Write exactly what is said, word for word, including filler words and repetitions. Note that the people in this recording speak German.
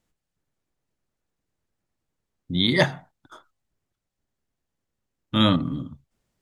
Ja. Hm.